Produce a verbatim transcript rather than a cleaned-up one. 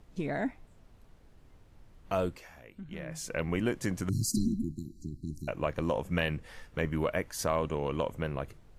here. Okay, mm-hmm. yes. And we looked into the historical, like a lot of men maybe were exiled, or a lot of men like